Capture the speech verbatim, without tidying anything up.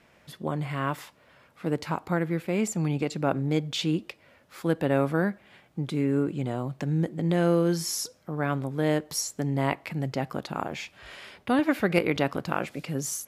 one half for the top part of your face, and when you get to about mid-cheek, flip it over and do, you know, the, the nose, around the lips, the neck, and the décolletage. Don't ever forget your décolletage, because